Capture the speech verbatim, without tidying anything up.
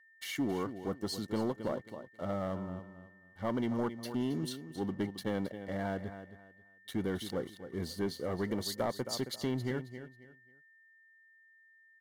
sure what this is going to look like. Um, how many more teams will the Big Ten add to their slate? Is this, are we going to stop at sixteen here?